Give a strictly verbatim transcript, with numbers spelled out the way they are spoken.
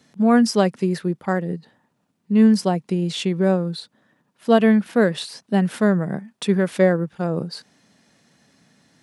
Morns like these we parted. Noons like these she rose, fluttering first, then firmer, to her fair repose.